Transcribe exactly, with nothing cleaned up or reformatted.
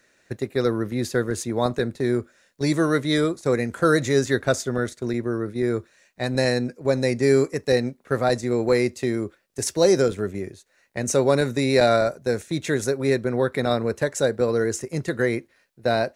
particular review service you want them to leave a review. So it encourages your customers to leave a review. And then when they do, it then provides you a way to display those reviews. And so one of the uh, the features that we had been working on with TechSite Builder is to integrate that